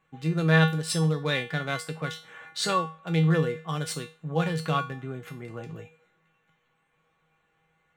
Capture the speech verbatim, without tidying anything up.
Do the math in a similar way and kind of ask the question. So, I mean, really, honestly, what has God been doing for me lately?